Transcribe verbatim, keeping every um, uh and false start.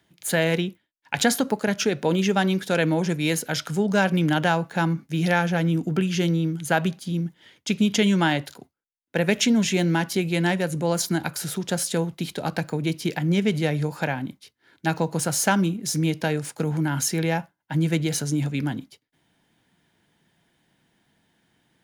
céry a často pokračuje ponižovaním, ktoré môže viesť až k vulgárnym nadávkam, vyhrážaniu, ublížením, zabitím či k ničeniu majetku. Pre väčšinu žien matiek je najviac bolestné, ak sú súčasťou týchto atakov detí a nevedia ich ochrániť, nakoľko sa sami zmietajú v kruhu násilia a nevedia sa z neho vymaniť.